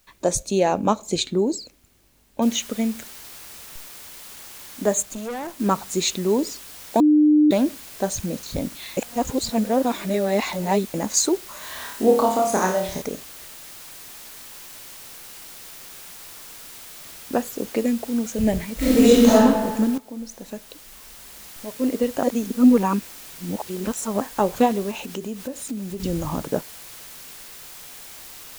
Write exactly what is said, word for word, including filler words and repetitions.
Das Tier macht sich los und springt. Das Tier macht sich los und springt das Mädchen. اكتفوا صغير راح يحلى نفسه وقفز على الفتاة. بس وبكده نكون وصلنا لنهاية الفيديو بتاعنا، واتمنى تكونوا استفدتوا واكون قدرت ادي لكم العم مقبل بس او فعل واحد جديد بس من فيديو النهارده.